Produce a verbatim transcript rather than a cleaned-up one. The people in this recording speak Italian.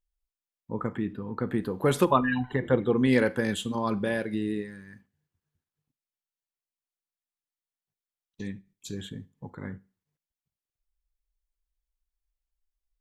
Ho capito, ho capito. Questo vale anche per dormire, penso, no? Alberghi. eh, Sì, sì, sì, ok.